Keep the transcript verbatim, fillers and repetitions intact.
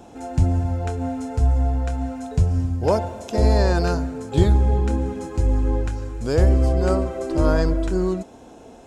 What can I do? There's no time to